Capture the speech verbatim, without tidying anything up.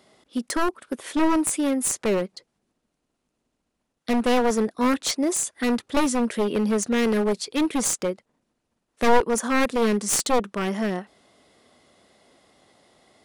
He talked with fluency and spirit, and there was an archness and pleasantry in his manner which interested, though it was hardly understood by her.